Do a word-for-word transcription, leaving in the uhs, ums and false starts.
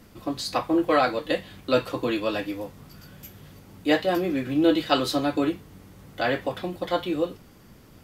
এখন স্থাপন কৰাৰ আগতে লক্ষ্য কৰিব লাগিব ইয়াতে আমি বিভিন্ন দিশ আলোচনা কৰিম তাৰে প্ৰথম কথাটি হ'ল